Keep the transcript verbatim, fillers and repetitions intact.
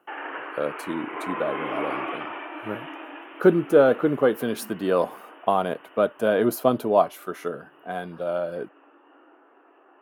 uh, too too bagging that end. Right. Couldn't uh, couldn't quite finish the deal on it, but uh, it was fun to watch for sure. And uh,